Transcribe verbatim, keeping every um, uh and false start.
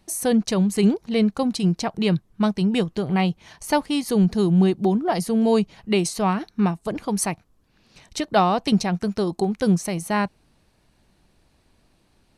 sơn chống dính lên công trình trọng điểm mang tính biểu tượng này sau khi dùng thử mười bốn loại dung môi để xóa mà vẫn không sạch. Trước đó, tình trạng tương tự cũng từng xảy ra